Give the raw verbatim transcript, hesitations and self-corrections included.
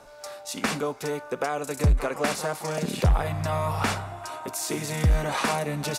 So you can go pick the bad or the good, got a glass half full. I know it's easier to hide and just